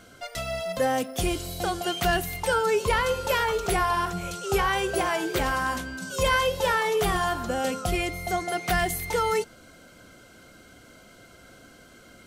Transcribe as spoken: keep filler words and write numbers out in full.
The kids on the bus go yeah, yeah, yeah, yeah, yeah, yeah, yeah, yeah, yeah. The kids on the bus go